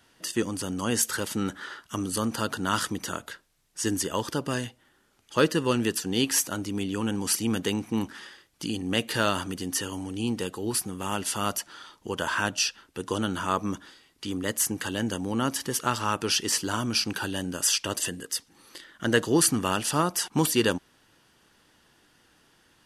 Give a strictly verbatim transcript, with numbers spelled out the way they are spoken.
für unser neues Treffen am Sonntagnachmittag. Sind Sie auch dabei? Heute wollen wir zunächst an die Millionen Muslime denken, die in Mekka mit den Zeremonien der großen Wallfahrt oder Hajj begonnen haben, die im letzten Kalendermonat des arabisch-islamischen Kalenders stattfindet. An der großen Wallfahrt muss jeder